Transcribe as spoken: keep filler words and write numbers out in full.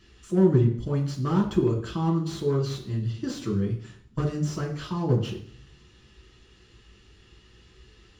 Conformity points not to a common source in history, but in psychology.